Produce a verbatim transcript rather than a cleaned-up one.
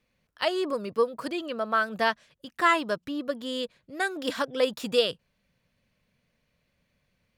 ꯑꯩꯕꯨ ꯃꯤꯄꯨꯝ ꯈꯨꯗꯤꯡꯒꯤ ꯃꯃꯥꯡꯗ ꯏꯀꯥꯏꯕ ꯄꯤꯕꯒꯤ ꯅꯪꯒꯤ ꯍꯛ ꯂꯩꯈꯤꯗꯦ꯫